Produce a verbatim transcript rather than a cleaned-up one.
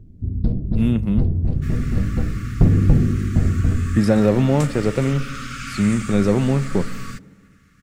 Uhum. Finalizava um monte, exatamente. Sim, finalizava um monte, pô.